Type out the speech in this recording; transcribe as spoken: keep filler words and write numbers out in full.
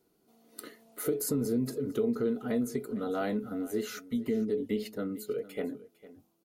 Pfützen sind im Dunkeln einzig und allein an sich spiegelnden Lichtern zu erkennen.